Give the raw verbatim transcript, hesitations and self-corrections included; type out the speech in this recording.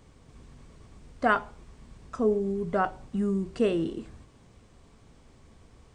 dot co dot U K